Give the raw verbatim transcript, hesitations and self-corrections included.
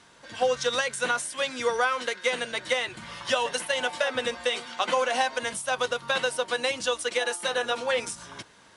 Hold your legs and I swing you around again and again. Yo, this ain't a feminine thing. I'll go to heaven and sever the feathers of an angel to get a set of them wings.